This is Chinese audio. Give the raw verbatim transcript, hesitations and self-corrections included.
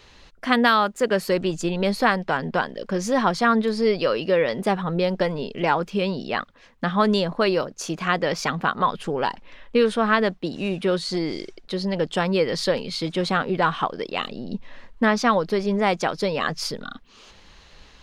看到这个随笔集里面虽然短短的，可是好像就是有一个人在旁边跟你聊天一样，然后你也会有其他的想法冒出来。例如说他的比喻就是就是那个专业的摄影师就像遇到好的牙医，那像我最近在矫正牙齿嘛，